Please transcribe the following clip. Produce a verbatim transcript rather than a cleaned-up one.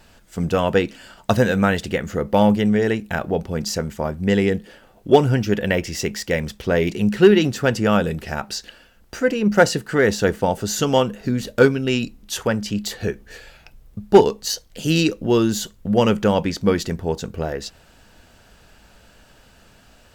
from Derby. I think they've managed to get him for a bargain, really, at one point seven five million. one hundred eighty-six games played, including twenty Ireland caps. Pretty impressive career so far for someone who's only twenty-two. But he was one of Derby's most important players.